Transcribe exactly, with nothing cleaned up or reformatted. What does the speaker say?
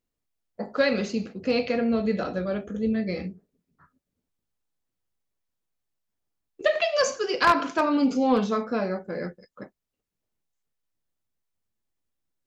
Ok, mas tipo, quem é que era menor de idade? Agora perdi-me again. Então porquê que não se podia? Ah, porque estava muito longe. Ok, ok, ok, ok.